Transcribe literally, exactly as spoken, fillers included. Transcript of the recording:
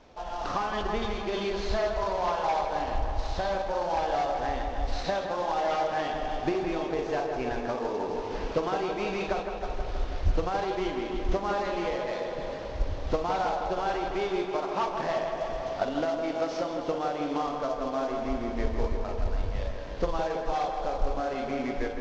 खामिदी के लिए सैकड़ों आयात हैं, सैकड़ों आयात हैं, सैकड़ों आयात हैं। बीवियों पे ज्यादती न करो। तुम्हारी बीवी का तुम्हारी बीवी तुम्हारे लिए है, तुम्हारा तुम्हारी बीवी पर हक है। अल्लाह की कसम, तुम्हारी माँ का तुम्हारी बीवी पे कोई हक नहीं है, तुम्हारे बाप का तुम्हारी बीवी पे